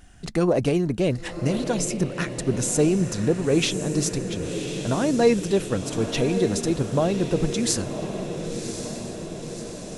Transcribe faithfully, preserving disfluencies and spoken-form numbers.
It go again and again, never did I see them act with the same deliberation and distinction, and I laid the difference to a change in the state of mind of the producer.